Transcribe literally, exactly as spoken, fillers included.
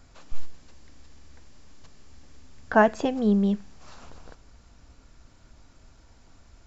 катя мими